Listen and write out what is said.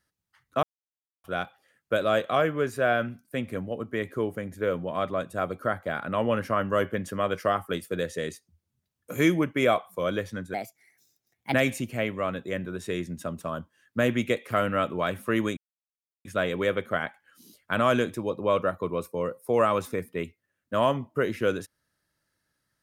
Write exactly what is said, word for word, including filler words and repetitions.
I for that. But, like, I was, um, thinking what would be a cool thing to do and what I'd like to have a crack at, and I wanna try and rope in some other triathletes for this is, who would be up for listening to this? An eighty K run at the end of the season sometime. Maybe get Kona out the way. Three weeks later, we have a crack. And I looked at what the world record was for it, four hours fifty. Now, I'm pretty sure that